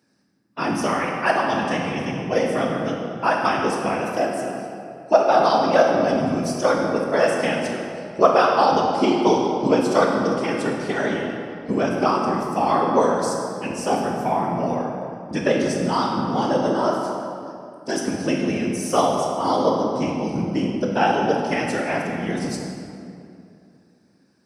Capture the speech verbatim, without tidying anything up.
I'm sorry, I don't want to take anything away from her, but I find this quite offensive. What about all the other women who have struggled with breast cancer? What about all the people who have struggled with cancer, period, who have gone through far worse and suffered far more? Did they just not want it enough? This completely insults all of the people who beat the battle with cancer after years of